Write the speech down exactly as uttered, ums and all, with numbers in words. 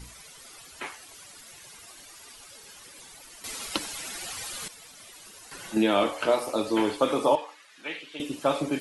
Ja, krass. Also ich fand das auch richtig, richtig krass mit